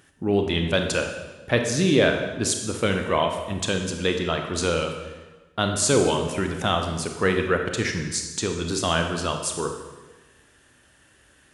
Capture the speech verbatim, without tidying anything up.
roared the inventor. Petsia, lisped the phonograph in tones of ladylike reserve, and so on through the thousands of graded repetitions till the desired results were